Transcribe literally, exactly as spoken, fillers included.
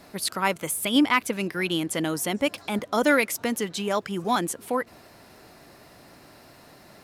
Prescribe the same active ingredients in Ozempic and other expensive G L P ones for